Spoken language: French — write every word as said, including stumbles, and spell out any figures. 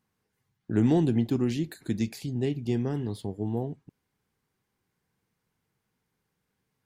Le monde mythologique que décrit Neil Gaiman dans son roman '.